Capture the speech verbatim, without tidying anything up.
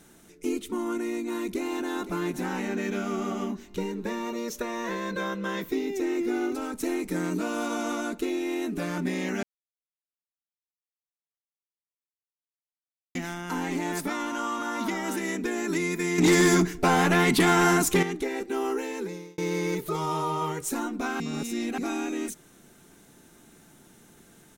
Each morning I get up, I die a little. Can barely stand on my feet. Take a look, take a look in the mirror. I have spent all my years in believing you, but I just can't get no relief. Lord, somebody